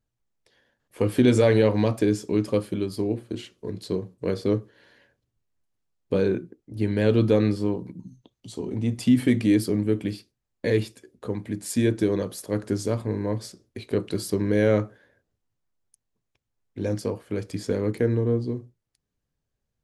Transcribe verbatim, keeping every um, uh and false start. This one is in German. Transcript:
Voll viele sagen ja auch, Mathe ist ultra philosophisch und so, weißt du? Weil je mehr du dann so, so in die Tiefe gehst und wirklich echt komplizierte und abstrakte Sachen machst, ich glaube, desto mehr lernst du auch vielleicht dich selber kennen oder so.